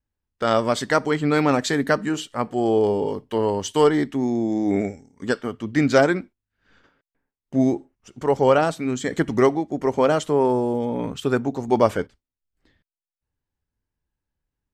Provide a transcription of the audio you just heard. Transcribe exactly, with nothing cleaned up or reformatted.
τα βασικά που έχει νόημα να ξέρει κάποιος από το story του, για το, του Din Djarin που προχωρά στην ουσία, και του Grogu που προχωρά στο, στο The Book of Boba Fett.